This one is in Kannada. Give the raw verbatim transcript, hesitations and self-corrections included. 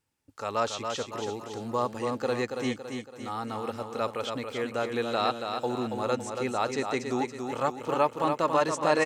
ಕಲಾ ಶಿಕ್ಷಕರು ತುಂಬಾ ಭಯಂಕರ ವ್ಯಕ್ತಿ. ನಾನ್ ಅವ್ರ ಹತ್ರ ಪ್ರಶ್ನೆ ಕೇಳ್ದಾಗ್ಲೆಲ್ಲ ಅವ್ರು ಮರದ್ ಸ್ಕೇಲ್ ಆಚೆ ತೆಗ್ದು ರಪ್ ರಪ್ ಅಂತ ಬಾರಿಸ್ತಾರೆ.